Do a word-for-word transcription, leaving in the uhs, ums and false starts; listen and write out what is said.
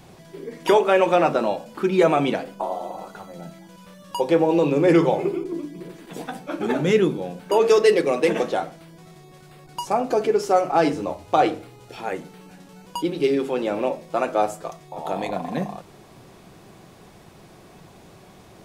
教会の彼方の栗山未来。ああ、亀梨。ポケモンのヌメルゴン。ヌメルゴン。東京電力のでんこちゃん。さんかけるさん 合図のパイ。パイ。響けユーフォニアムの田中飛鳥。赤メガネね。